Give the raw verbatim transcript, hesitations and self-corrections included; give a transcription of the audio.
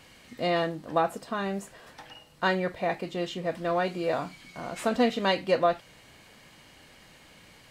And lots of times on your packages you have no idea. Uh, sometimes you might get lucky.